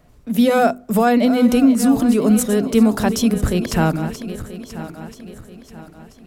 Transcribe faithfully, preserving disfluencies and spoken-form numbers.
Wir wollen in den Dingen suchen, die unsere Demokratie geprägt haben.